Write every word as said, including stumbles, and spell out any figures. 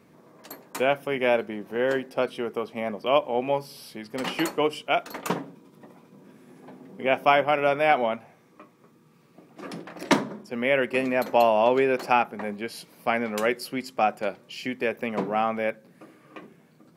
Definitely got to be very touchy with those handles. Oh, almost. He's going to shoot. Go. Sh ah. We got five hundred on that one. It's a matter of getting that ball all the way to the top and then just finding the right sweet spot to shoot that thing around that